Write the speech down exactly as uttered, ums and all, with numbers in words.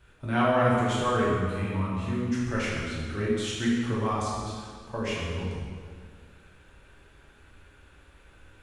An hour after starting, we came on huge pressures and great street crevasses, partially open.